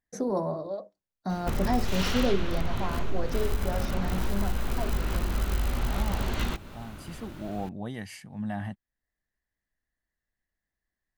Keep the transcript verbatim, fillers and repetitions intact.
是我，呃，不太熟悉的语言的话，我就比较喜欢听那种泰语歌。哦，哦，其实我我也是，我们俩还